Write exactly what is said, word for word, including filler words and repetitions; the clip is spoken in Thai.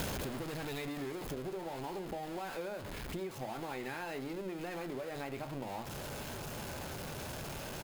ผมควรจะทำยังไงดีหรือผมก็จะบอกน้องตรงๆว่าเออพี่ขอหน่อยนะอะไรอย่างนี้นิดนึงได้ไหมหรือว่ายังไงดีครับคุณหมอ